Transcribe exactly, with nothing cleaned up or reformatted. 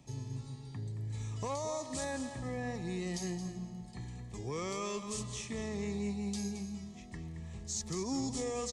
Old men praying the world will change. Schoolgirls